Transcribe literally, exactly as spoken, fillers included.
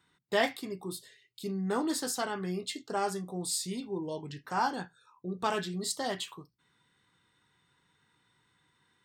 técnicos que não necessariamente trazem consigo, logo de cara, um paradigma estético.